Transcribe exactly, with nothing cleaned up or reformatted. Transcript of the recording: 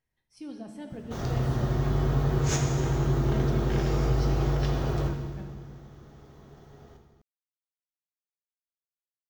Si usa sempre più spesso